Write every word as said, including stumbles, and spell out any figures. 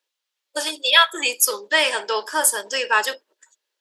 而且你要自己准备很多课程，对吧？就